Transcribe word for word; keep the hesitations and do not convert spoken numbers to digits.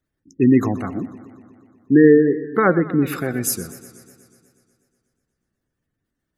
et mes grands-parents, mais pas avec mes frères et sœurs.